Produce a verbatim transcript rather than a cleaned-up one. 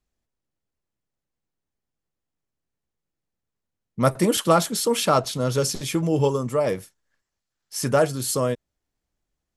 Mas tem os clássicos que são chatos, né? Já assistiu Mulholland Drive? Cidade dos Sonhos.